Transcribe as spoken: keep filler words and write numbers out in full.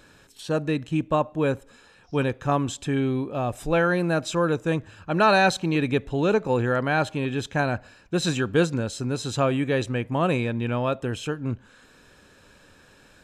said they'd keep up with when it comes to uh, flaring, that sort of thing. I'm not asking you to get political here. I'm asking you to just kind of, this is your business and this is how you guys make money. And you know what? There's certain